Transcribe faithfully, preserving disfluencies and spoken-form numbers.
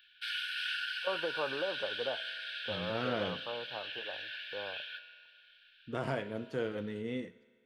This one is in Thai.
ก็เป็นคนเริ่มก่อนก็ได้แต่ว่าได้เราค่อยถามทีหลังก็ได้งั้นเจอกันนี้